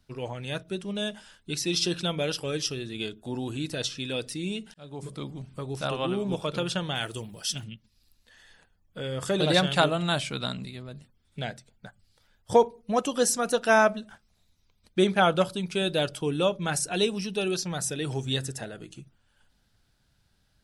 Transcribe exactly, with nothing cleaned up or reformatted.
روحانیت بدونه، یک سری شکل هم براش قائل شده دیگه، گروهی، تشکیلاتی و گفتگو و گفتگو، مخاطبش هم مردم باشن. خیلی ولی هم کلان نشدن دیگه، ولی نه دیگه نه. خب ما تو قسمت قبل به این پرداختیم که در طلاب مسئله وجود داره به اسم مسئله هویت طلبگی.